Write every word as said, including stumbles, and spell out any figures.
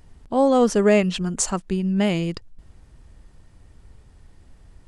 All those arrangements have been made.